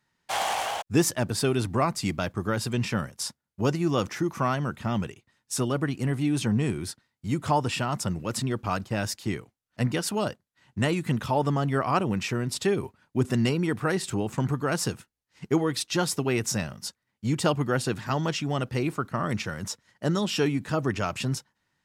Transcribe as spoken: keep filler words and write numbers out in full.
This episode is brought to you by Progressive Insurance. Whether you love true crime or comedy, celebrity interviews or news, you call the shots on what's in your podcast queue. And guess what? Now you can call them on your auto insurance too with the Name Your Price tool from Progressive. It works just the way it sounds. You tell Progressive how much you want to pay for car insurance, and they'll show you coverage options